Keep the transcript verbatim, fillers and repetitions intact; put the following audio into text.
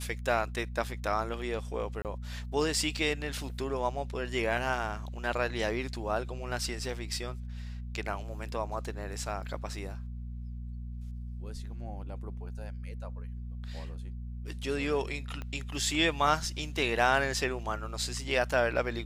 afectaban, te, te afectaban los videojuegos, pero vos decís que en el futuro vamos a poder llegar a una realidad virtual como en la ciencia ficción, que en algún momento vamos a tener esa capacidad. Puedo decir como la propuesta de Meta, por ejemplo, o algo así. Yo digo inclu- inclusive más integrada en el ser humano. No sé si llegaste a ver la película